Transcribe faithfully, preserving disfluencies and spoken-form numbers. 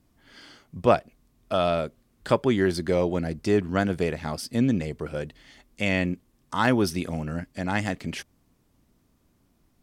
But a couple years ago when I did renovate a house in the neighborhood and I was the owner and I had control